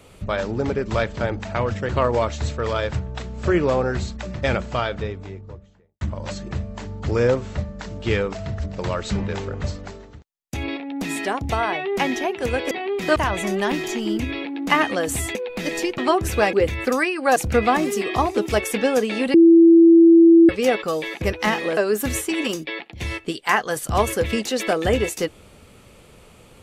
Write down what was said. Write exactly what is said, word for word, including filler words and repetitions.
by a limited lifetime powertrain, car washes for life, free loaners, and a five-day vehicle exchange policy. Live, give the Larson difference. Stop by and take a look at the two thousand nineteen Atlas. The two Volkswagen with three rows provides you all the flexibility you need. Vehicle an Atlas rows of seating. The Atlas also features the latest in